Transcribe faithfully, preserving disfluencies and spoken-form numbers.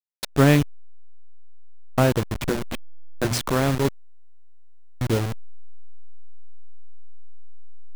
sprang inside of the church and scrambled the window.